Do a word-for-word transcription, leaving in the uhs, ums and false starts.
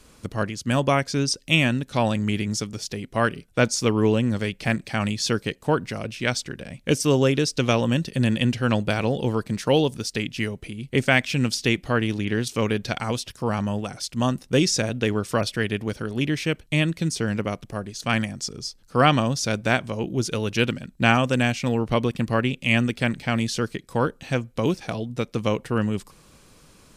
the party's mailboxes, and calling meetings of the state party. That's the ruling of a Kent County Circuit Court judge yesterday. It's the latest development in an internal battle over control of the state G O P. A faction of state party leaders voted to oust Karamo last month. They said they were frustrated with her leadership and concerned about the party's finances. Karamo said that vote was illegitimate. Now the National Republican Party and the Kent County Circuit Court have both held that the vote to remove